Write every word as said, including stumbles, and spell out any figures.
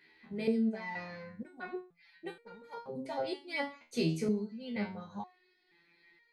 Nêm và nước mắm. Nước mắm họ cũng cho ít nha, chỉ trừ khi nào mà họ